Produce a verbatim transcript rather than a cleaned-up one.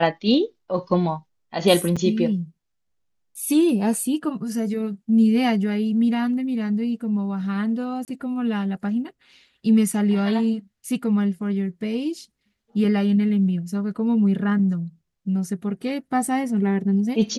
para ti o cómo? Hacia el principio. Sí. Sí, así como, o sea, yo ni idea, yo ahí mirando y mirando y como bajando así como la, la página y me salió Ajá. ahí, sí, como el For Your Page y el ahí en el envío, o sea, fue como muy random, no sé por qué pasa eso, la verdad no Qué sé,